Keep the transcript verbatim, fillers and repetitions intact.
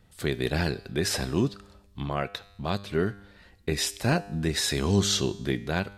Federal de Salud, Mark Butler, está deseoso de dar